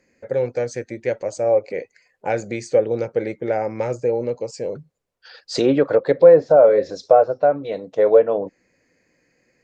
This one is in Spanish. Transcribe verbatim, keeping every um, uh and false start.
Preguntar si a ti te ha pasado que has visto alguna película más de una ocasión. Sí, yo creo que pues a veces pasa también que, bueno,